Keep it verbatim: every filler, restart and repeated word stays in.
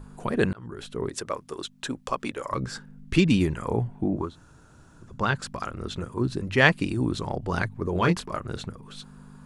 Quite a number of stories about those two puppy dogs. Petey, you know, who was with a black spot on his nose, and Jackie, who was all black with a white spot on his nose.